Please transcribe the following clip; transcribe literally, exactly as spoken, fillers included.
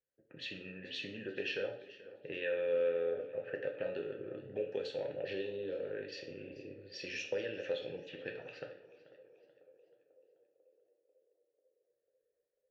C'est une c'est une île de pêcheurs et heu, en fait, tu as plein de bons poissons à manger, heu, et c'est c'est juste royal la façon dont ils préparent ça.